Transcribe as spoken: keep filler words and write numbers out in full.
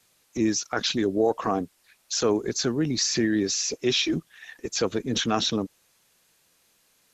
is actually a war crime. So it's a really serious issue. It's of international